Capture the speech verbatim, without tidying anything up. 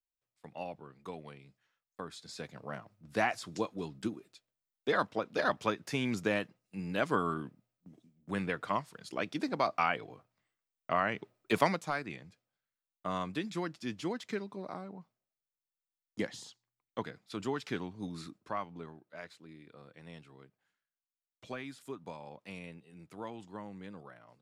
from Auburn going first and second round. That's what will do it. There are play, there are play, teams that never win their conference. Like, you think about Iowa. All right, if I'm a tight end, um, didn't George did George Kittle go to Iowa? Yes. Okay, so George Kittle, who's probably actually uh, an android, plays football and, and throws grown men around